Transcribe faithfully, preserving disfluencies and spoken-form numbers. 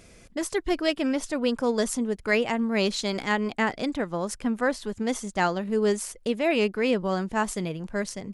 Mister Pickwick and Mister Winkle listened with great admiration and at intervals conversed with Missus Dowler, who was a very agreeable and fascinating person.